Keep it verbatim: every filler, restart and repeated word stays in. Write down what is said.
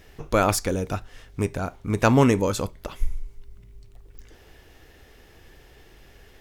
askeleita, mitä, mitä moni voisi ottaa.